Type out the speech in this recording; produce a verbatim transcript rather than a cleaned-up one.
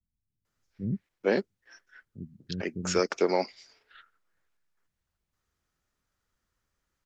Hmm. Oui, Exactement. exactement.